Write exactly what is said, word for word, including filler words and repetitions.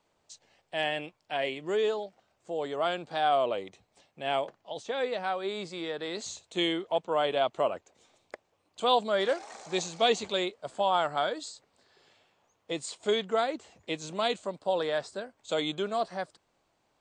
and a reel for your own power lead. Now, I'll show you how easy it is to operate our product. twelve metre, this is basically a fire hose. It's food grade, it is made from polyester, so you do not have to